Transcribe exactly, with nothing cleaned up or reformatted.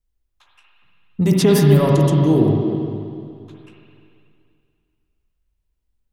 Ndị Chelsea nyere ọtụtụ goolu.